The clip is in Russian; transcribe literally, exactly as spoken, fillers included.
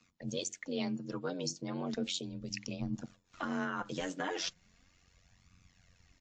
десять клиентов, в другом месяце у меня может вообще не быть клиентов. А я знаю, что